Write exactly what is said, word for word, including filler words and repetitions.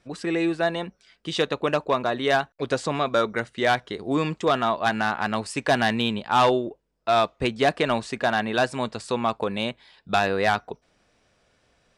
gusa ile username, kisha utakwenda kuangalia, utasoma biography yake. Huyu mtu anahusika ana, ana na nini, au uh, page yake inahusika na nini, lazima utasoma kwenye bio yako.